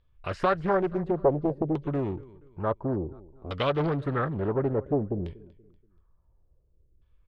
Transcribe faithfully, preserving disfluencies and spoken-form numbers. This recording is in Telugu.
అసాధ్యం అనిపించే పని చేసేటప్పుడు నాకు అగాధం అంచున నిలబడినట్లు ఉంటుంది.